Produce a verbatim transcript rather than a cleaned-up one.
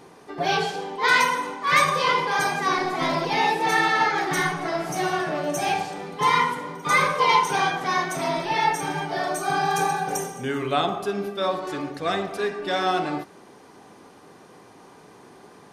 New Lambton felt inclined to garn and